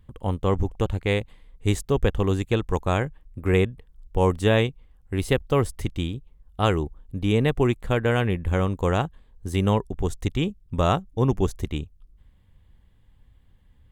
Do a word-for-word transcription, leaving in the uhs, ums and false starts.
অন্তৰ্ভুক্ত থাকে হিষ্টোপেথলজিকেল প্ৰকাৰ, গ্ৰেড, পৰ্যায়, ৰিচেপ্টৰ স্থিতি, আৰু ডিএনএ পৰীক্ষাৰ দ্বাৰা নিৰ্ধাৰণ কৰা জিনৰ উপস্থিতি বা অনুপস্থিতি।